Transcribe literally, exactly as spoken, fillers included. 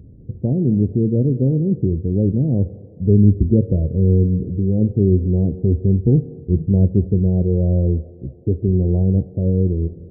fine, and you feel better going into it. But right now, they need to get that. And the answer is not so simple. It's not just a matter of shifting the lineup card or